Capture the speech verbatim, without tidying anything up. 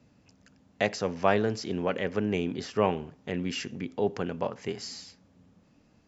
acts of violence in whatever name is wrong and we should be open about this